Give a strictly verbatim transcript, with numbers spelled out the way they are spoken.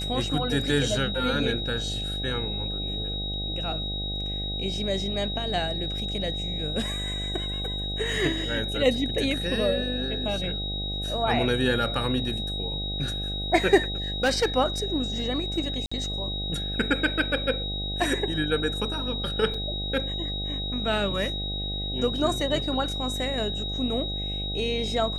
Franchement, écoute, t'étais jeune, elle t'a giflé à un moment donné. Grave. Et j'imagine même pas la, le prix qu'elle a dû, euh... ouais, qu'elle a dû payer pour euh, préparer. Ouais. À mon avis, elle a pas remis des vitraux. Hein. Bah, je sais pas, tu sais, j'ai jamais été vérifié, je crois. Il est jamais trop tard. Bah ouais. Donc non, c'est vrai que moi, le français, euh, du coup, non. Et j'ai encore